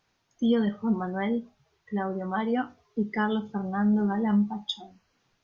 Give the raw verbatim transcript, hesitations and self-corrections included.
Tío de Juan Manuel, Claudio Mario y Carlos Fernando Galán Pachón.